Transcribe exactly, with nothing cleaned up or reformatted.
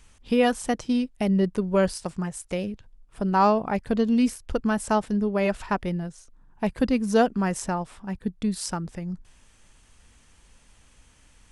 Here, said he, ended the worst of my state, for now I could at least put myself in the way of happiness. I could exert myself, I could do something.